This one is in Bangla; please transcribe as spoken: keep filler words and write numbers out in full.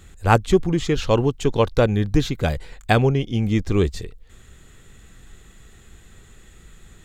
রাজ্য পুলিশের সর্বোচ্চ কর্তার নির্দেশিকায় এমনই ইঙ্গিত রয়েছে